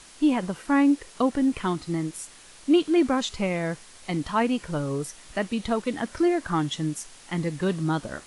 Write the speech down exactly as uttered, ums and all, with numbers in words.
He had the frank, open countenance, neatly brushed hair, and tidy clothes that betoken a clear conscience and a good mother.